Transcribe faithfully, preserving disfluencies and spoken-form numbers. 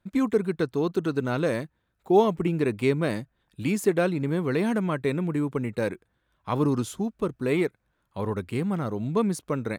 Computer கிட்ட தோத்துட்டதுனால "கோ" அப்படிங்கற கேம லீ Sedol இனிமே விளையாட மாட்டேன்னு முடிவு பண்ணிட்டாரு. அவர் ஒரு சூப்பர் பிளேயர், அவரோட கேம நான் ரொம்ப மிஸ் பண்றேன்.